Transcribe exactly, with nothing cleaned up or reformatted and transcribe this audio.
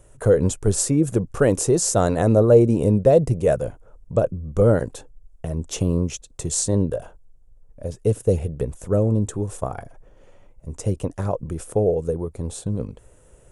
Curtains perceived the prince, his son, and the lady in bed together, but burnt and changed to cinder, as if they had been thrown into a fire and taken out before they were consumed.